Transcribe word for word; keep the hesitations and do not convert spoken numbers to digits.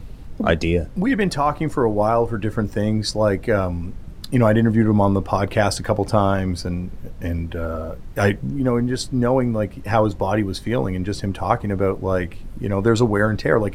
idea? We had been talking for a while for different things. Like, um, you know, I'd interviewed him on the podcast a couple times, and and uh, I, you know, and just knowing like how his body was feeling, and just him talking about like, you know, there's a wear and tear. Like